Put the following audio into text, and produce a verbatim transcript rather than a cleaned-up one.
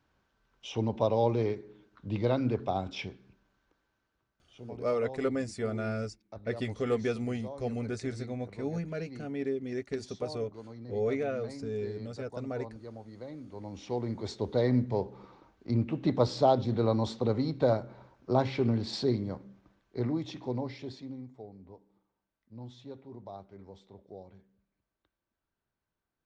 Sono parole di grande pace. Sono le Ahora que lo parole con cui mencionas, aquí en abbiamo Colombia es spesso muy bisogno común perché decirse como que, rientrano uy, marica, nervi mire, mire que che esto pasó. sorgono Oiga, usted inevitabilmente no da sea tan quanto marica. andiamo vivendo, non solo in questo tempo, in tutti i passaggi della nostra vita, lasciano il segno e Lui ci conosce sino in fondo. Non sia turbato il vostro cuore.